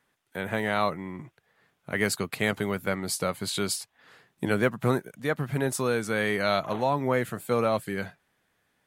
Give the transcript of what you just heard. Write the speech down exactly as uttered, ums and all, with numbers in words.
and hang out and I guess go camping with them and stuff. It's just, you know, the upper the Upper Peninsula is a uh, a long way from Philadelphia.